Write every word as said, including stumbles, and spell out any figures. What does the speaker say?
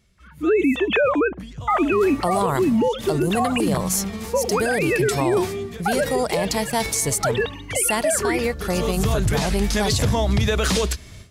Alarm, aluminum wheels, stability control, vehicle anti-theft system. Satisfy your craving for driving pleasure.